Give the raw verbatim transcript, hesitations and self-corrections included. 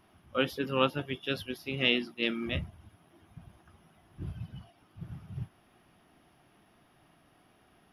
और इससे थोड़ा सा फीचर्स मिसिंग है इस गेम में।